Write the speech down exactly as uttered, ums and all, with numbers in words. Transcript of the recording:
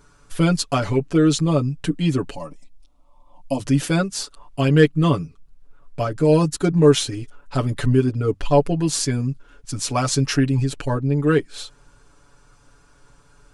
Offense I hope there is none to either party. Of defense I make none, by God's good mercy, having committed no palpable sin since last entreating his pardon and grace.